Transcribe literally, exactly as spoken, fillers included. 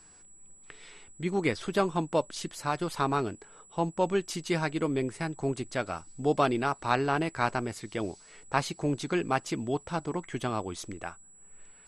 미국의 수정헌법 십사조 삼항은 헌법을 지지하기로 맹세한 공직자가 모반이나 반란에 가담했을 경우 다시 공직을 맡지 못하도록 규정하고 있습니다.